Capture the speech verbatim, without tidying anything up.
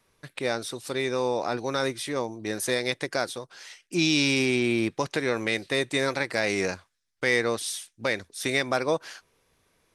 que han sufrido alguna adicción, bien sea en este caso, y posteriormente tienen recaída. Pero s- bueno, sin embargo,